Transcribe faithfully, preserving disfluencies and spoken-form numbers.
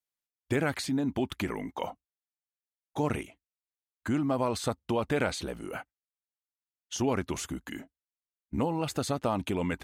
Teräksinen putkirunko. Kori. Kylmävalssattua teräslevyä. Suorituskyky. Nollasta sataan kilometriä